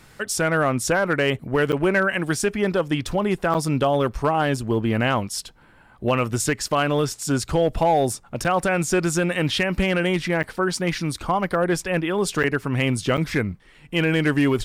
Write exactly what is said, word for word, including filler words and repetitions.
Arts Center on Saturday, where the winner and recipient of the twenty thousand dollars prize will be announced. One of the six finalists is Cole Pauls, a Tahltan citizen and Champaign-Anajiac First Nations comic artist and illustrator from Haines Junction. In an interview with